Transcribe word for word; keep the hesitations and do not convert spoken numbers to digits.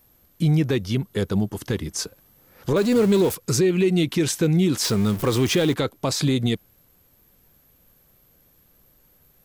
и не дадим этому повториться. Владимир Милов, заявления Кирстен Нильсен прозвучали как последнее